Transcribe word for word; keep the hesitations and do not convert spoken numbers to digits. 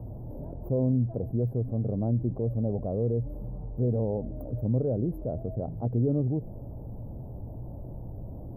son preciosos, son románticos, son evocadores, pero somos realistas, o sea, a que yo nos guste